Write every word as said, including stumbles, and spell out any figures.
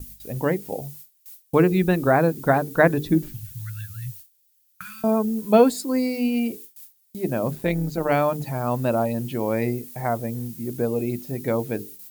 and grateful. What have you been grati- grat- gratitudeful for lately? Um, mostly, you know, things around town that I enjoy, having the ability to go visit.